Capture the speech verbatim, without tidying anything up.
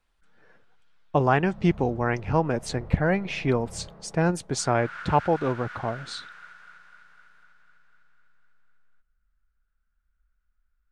A line of people wearing helmets and carrying shields stands beside toppled over cars.